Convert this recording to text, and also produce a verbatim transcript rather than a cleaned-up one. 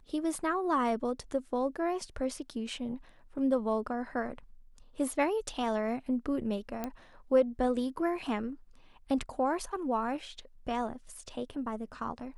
He was now liable to the vulgarest persecution from the vulgar herd. His very tailor and bootmaker would beleaguer him, and coarse unwashed bailiffs take him by the collar.